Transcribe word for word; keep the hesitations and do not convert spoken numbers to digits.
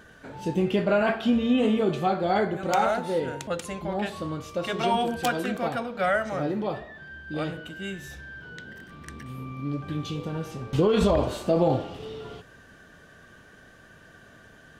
Você tem que quebrar na quininha aí, ó, devagar, do Relaxa. prato, velho. Pode ser em qualquer... Nossa, mano, você tá Quebrar o ovo pode ser limpar. em qualquer lugar, mano. Você vai limpar. Olha, o que que é isso? O pintinho tá nascendo. Dois ovos, tá bom.